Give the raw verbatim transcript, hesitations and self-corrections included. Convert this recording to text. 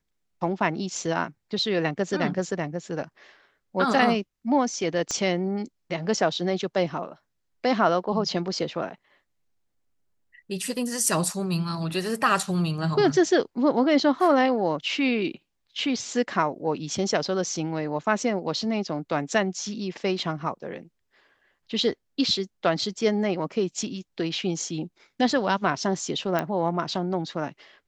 同反义词啊，就是有两个字、两嗯个字、两个字的。我嗯嗯，在默写的前两个小时内就背好了，背好了过后全部写出来。你确定这是小聪明吗？我觉得这是大聪明了，好不，吗？这是我我跟你说，后来我去去思考我以前小时候的行为，我发现我是那种短暂记忆非常好的人，就是一时短时间内我可以记一堆讯息，但是我要马上写出来，或我要马上弄出来，